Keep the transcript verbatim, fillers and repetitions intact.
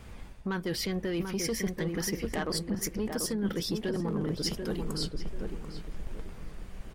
Más de ochenta edificios están clasificados como inscritos en el registro de monumentos históricos.